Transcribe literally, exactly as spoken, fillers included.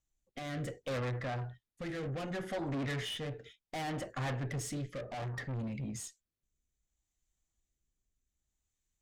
and Erica for your wonderful leadership and advocacy for our communities.